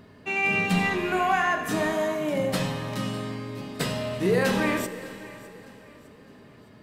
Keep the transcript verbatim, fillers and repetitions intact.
Every